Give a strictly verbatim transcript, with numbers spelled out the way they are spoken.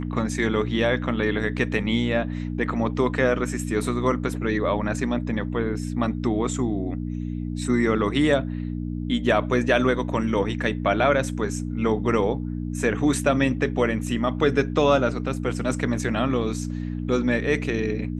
con su ideología, con la ideología que tenía, de cómo tuvo que haber resistido esos golpes, pero aún así mantenía, pues, mantuvo su, su ideología, y ya pues ya luego con lógica y palabras pues logró ser justamente por encima pues de todas las otras personas que mencionaron los, los eh, que,